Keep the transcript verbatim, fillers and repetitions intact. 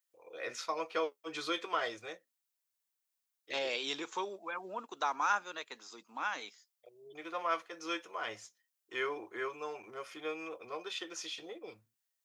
Eles falam que é o dezoito mais, né? Ele... É, ele foi o, é o único da Marvel, né, que é dezoito mais. É o único da Marvel que é dezoito mais. Eu, eu não, meu filho, eu não, não deixei ele assistir nenhum.